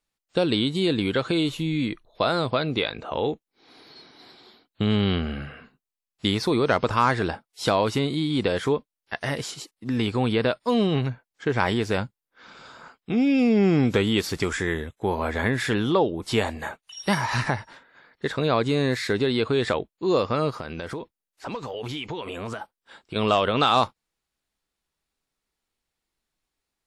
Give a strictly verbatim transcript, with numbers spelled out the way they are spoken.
这李记捋着黑须缓缓点头。嗯，李素有点不踏实了，小心翼翼地说：哎，李公爷的嗯是啥意思呀？嗯的意思就是果然是漏箭呢。呀，这程咬金使劲一挥手，恶狠狠地说：什么狗屁破名字，听老程的啊！